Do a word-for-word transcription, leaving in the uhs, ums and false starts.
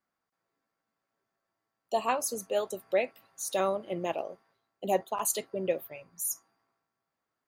The house was built of brick, stone and metal, and had plastic window frames.